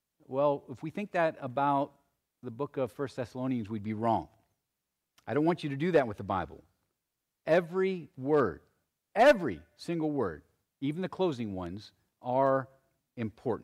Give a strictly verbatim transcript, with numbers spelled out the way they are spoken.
Well, if we think that about the book of First Thessalonians, we'd be wrong. I don't want you to do that with the Bible. Every word, every single word, even the closing ones, are important.